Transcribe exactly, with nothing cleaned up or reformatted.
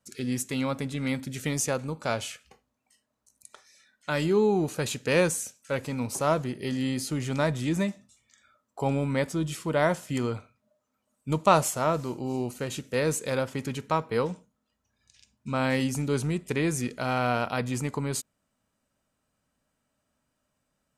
eles têm um atendimento diferenciado no caixa. Aí o FastPass, para quem não sabe, ele surgiu na Disney como método de furar a fila. No passado, o FastPass era feito de papel, mas em dois mil e treze a, a Disney começou